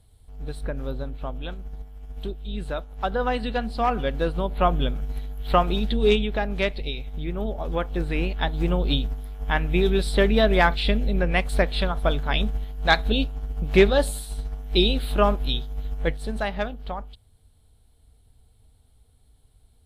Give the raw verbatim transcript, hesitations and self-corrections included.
this conversion problem to ease up. Otherwise you can solve it, there's no problem. From E to A you can get A. You know what is A and you know E. And we will study a reaction in the next section of alkyne that will give us A from E. But since I haven't taught